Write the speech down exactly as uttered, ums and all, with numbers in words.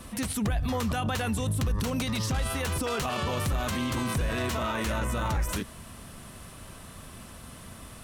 zu rappen und dabei dann so zu betonen, geht die Scheiße jetzt soll. Barbossa, wie du selber ja sagst.